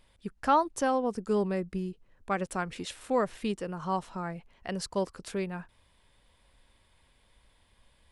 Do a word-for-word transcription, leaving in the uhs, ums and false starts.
You can't tell what the girl may be by the time she's four feet and a half high and is called Katrina.